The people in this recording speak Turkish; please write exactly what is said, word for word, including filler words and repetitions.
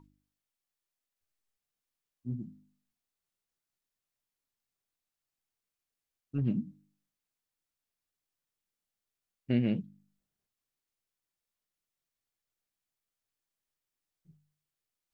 Hı hı. Hı hı. Hı hı.